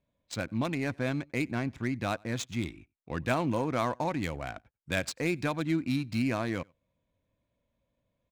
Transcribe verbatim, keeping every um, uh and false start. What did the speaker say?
It's at money f m eight nine three dot s g or download our audio app. That's A W E D I O.